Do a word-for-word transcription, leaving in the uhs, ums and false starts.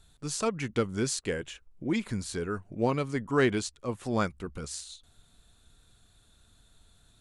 The subject of this sketch we consider one of the greatest of philanthropists.